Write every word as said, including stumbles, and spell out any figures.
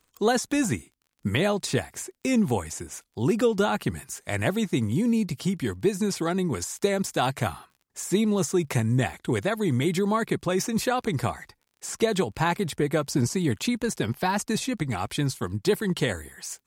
less busy. Mail checks, invoices, legal documents, and everything you need to keep your business running with Stamps dot com. Seamlessly connect with every major marketplace and shopping cart. Schedule package pickups and see your cheapest and fastest shipping options from different carriers.